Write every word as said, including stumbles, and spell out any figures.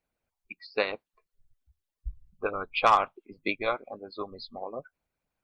except the chart is bigger and the zoom is smaller.